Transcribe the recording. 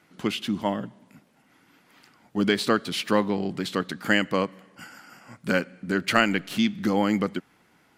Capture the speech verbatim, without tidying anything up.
push too hard, where they start to struggle, they start to cramp up, that they're trying to keep going, but they're